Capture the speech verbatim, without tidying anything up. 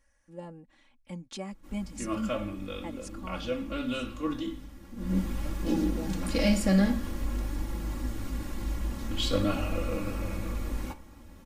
them, and Jack bent his في مقام العجم الكردي. في أي سنة؟ السنة